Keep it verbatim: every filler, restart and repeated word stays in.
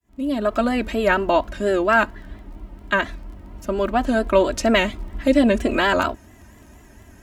นี่ไงเราก็เลยพยายามบอกเธอว่าอ่ะสมมติว่าเธอโกรธใช่ไหมให้เธอนึกถึงหน้าเรา